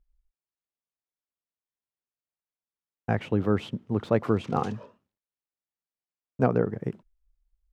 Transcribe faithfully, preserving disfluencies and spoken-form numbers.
Actually, verse looks like verse nine. No, there we go. Eight.